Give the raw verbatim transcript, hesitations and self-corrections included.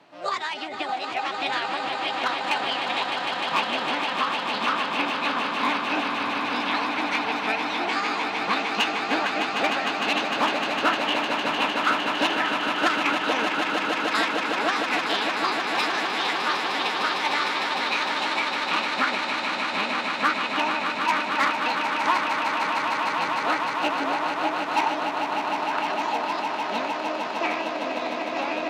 What are you doing interrupting our wonderful talk show? Have you heard about the mountain of Mountain? The elephant that was burning now? I can't do it this river. It is running, running, and I'm here. Rocker King. I'm Rocker King. Oh, that must be a possibly a crocodile and an alligator. That's right. And a crocodile and an alligator. And what did you want to say?